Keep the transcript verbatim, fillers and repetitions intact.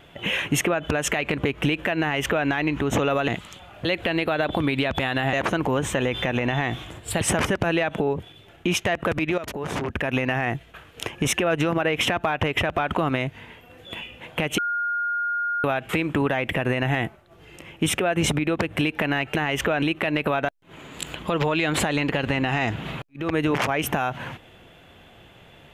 इसके बाद प्लस का आइकन पे क्लिक करना है। इसके बाद नाइन इंटू सोलह वाले सेलेक्ट करने के बाद आपको मीडिया पे आना है, ऑप्शन को सेलेक्ट कर लेना है। सबसे पहले आपको इस टाइप का वीडियो आपको शूट कर लेना है। इसके बाद जो हमारा एक्स्ट्रा पार्ट है, एक्स्ट्रा पार्ट को हमें कैचिंग के बाद ट्रिम टू राइट कर देना है। इसके बाद इस वीडियो पे क्लिक करना है। इसके बाद क्लिक करने के बाद और वॉल्यूम साइलेंट कर देना है। वीडियो में जो वॉइस था